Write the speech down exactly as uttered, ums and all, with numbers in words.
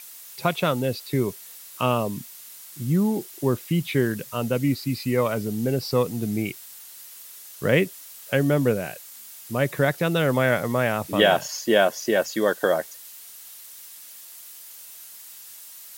touch on this too. Um, you were featured on W C C O as a Minnesotan to meet, right? I remember that. Am I correct on that, or am I am I off on yes, that? Yes, yes, yes. You are correct.